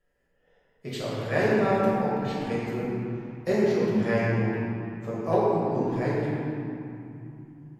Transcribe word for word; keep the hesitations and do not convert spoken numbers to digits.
Ik zal Rijnwater op u sprenkelen en u zult rein worden van al uw onreiniging.